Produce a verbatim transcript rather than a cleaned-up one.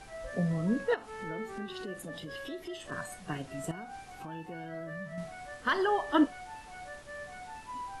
Und ja, sonst wünsche ich dir jetzt natürlich viel, viel Spaß bei dieser Folge. Hallo und